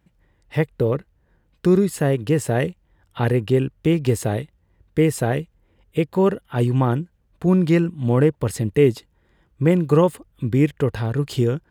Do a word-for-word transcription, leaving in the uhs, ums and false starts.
hectare, ᱛᱩᱨᱩᱭᱥᱟᱭ ᱜᱮᱥᱟᱭ, ᱟᱨᱮᱜᱮᱞ ᱯᱮ ᱜᱮᱥᱟᱭ ᱯᱮᱥᱟᱭ ᱮᱠᱚᱨ ᱟᱭᱩᱢᱟᱹᱱ ᱯᱩᱱᱜᱮᱞ ᱢᱚᱲᱮ ᱯᱟᱨᱥᱮᱱᱴᱮᱡᱽ ᱢᱮᱱᱜᱨᱳᱵᱷ ᱵᱤᱨ ᱴᱚᱴᱷᱟ ᱨᱩᱠᱷᱤᱭᱟᱹ